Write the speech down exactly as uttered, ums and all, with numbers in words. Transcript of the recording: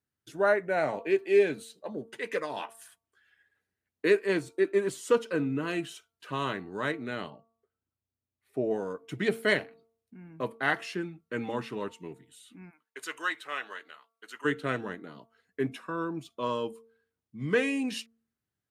right now. It is. I'm going to kick it off. It is, it, it is such a nice time right now for to be a fan mm. of action and martial arts movies. Mm. It's a great time right now. It's a great time right now in terms of mainstream